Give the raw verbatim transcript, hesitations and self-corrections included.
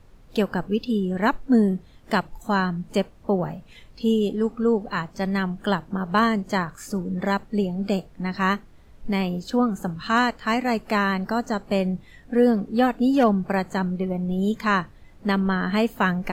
เกี่ยวกับวิธีรับมือกับความเจ็บป่วยที่ลูกๆอาจจะนำกลับมาบ้านจากศูนย์รับเลี้ยงเด็กนะคะในช่วงสัมภาษณ์ท้ายรายการก็จะเป็นเรื่องยอดนิยมประจำเดือนนี้ค่ะนำมาให้ฟังกัน